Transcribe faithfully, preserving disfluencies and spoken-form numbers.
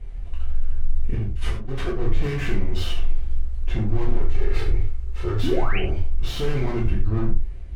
in different locations to one location. For example, say I wanted to group